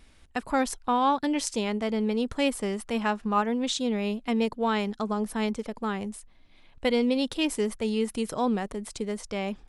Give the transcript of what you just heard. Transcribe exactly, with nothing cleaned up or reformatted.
Of course, all understand that in many places they have modern machinery and make wine along scientific lines, but in many cases they use these old methods to this day.